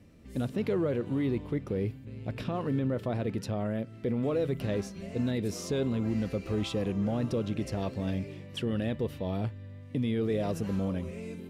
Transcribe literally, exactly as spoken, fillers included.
And I think I wrote it really quickly. I can't remember if I had a guitar amp, but in whatever case, the neighbours certainly wouldn't have appreciated my dodgy guitar playing through an amplifier in the early hours of the morning.